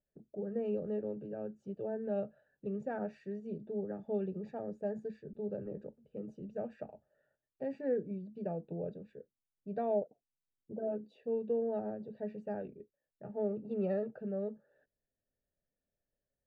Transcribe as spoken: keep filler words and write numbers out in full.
国内有那种比较极端的零下十几度，然后零上三四十度的那种天气比较少，但是雨比较多，就是一到一到秋冬啊就开始下雨，然后一年可能